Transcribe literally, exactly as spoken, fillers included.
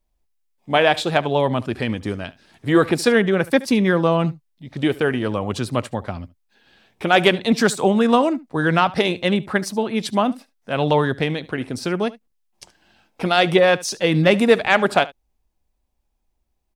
Might actually have a lower monthly payment doing that. If you were considering doing a fifteen-year loan, you could do a thirty-year loan, which is much more common. Can I get an interest-only loan where you're not paying any principal each month? That'll lower your payment pretty considerably. Can I get a negative amortization